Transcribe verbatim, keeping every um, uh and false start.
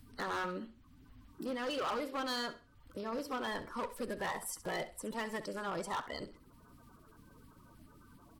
um, you know, you always want to, you always want to hope for the best, but sometimes that doesn't always happen.